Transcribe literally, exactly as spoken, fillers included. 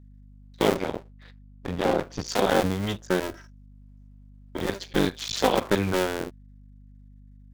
Genre, eh bien, tu sors à la limite, euh, tu, peux, tu sors à peine de,